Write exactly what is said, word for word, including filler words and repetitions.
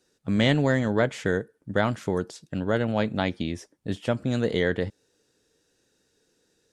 A man wearing a red shirt, brown shorts, and red and white Nikes is jumping in the air to